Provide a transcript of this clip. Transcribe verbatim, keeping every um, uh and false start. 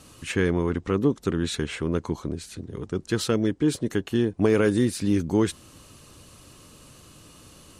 включаемого репродуктора, висящего на кухонной стене. Вот это те самые песни, какие мои родители, их гости